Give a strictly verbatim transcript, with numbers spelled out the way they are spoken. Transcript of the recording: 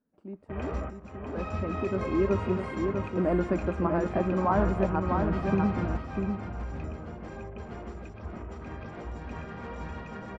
Vielleicht kennt ihr das eh, das ist eh, das im Endeffekt, dass man halt, also normalerweise hat man